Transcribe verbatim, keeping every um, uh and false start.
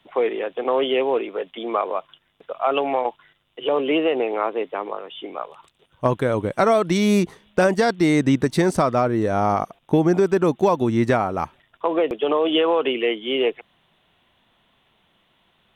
ဖွဲ့တွေကကျွန်တော်ရဲဘော်တွေပဲတီးမှာပါအားလုံးပေါင်းအယောက်၄၀နဲ့၅၀ကြားမှာတော့ရှိမှာပါဟုတ်ကဲ့ဟုတ်ကဲ့အဲ့တော့ဒီတန်ကြပ်တွေဒီတချင်းစာသားတွေကကိုမင်းသွေးသစ်တို့ကိုယ့်အကိုရေးကြရလားဟုတ်ကဲ့ကျွန်တော်ရဲဘော်တွေလည်းရေးတယ်